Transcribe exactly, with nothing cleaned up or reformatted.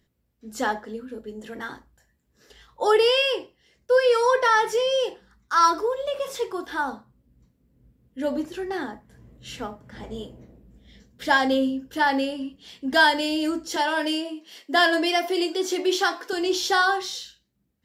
জাগলেও রবীন্দ্রনাথ, ওরে তুই ওঠ আজি, আগুন লেগেছে কোথাও। রবীন্দ্রনাথ সবখানে, প্রাণে প্রাণে, গানে উচ্চারণে দানবেরা ফেলিতেছে বিষাক্ত নিঃশ্বাস।